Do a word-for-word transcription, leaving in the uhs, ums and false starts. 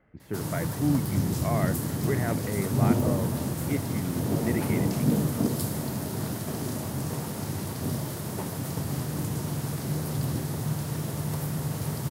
certified who you are, we're gonna have a lot of issues with mitigated people.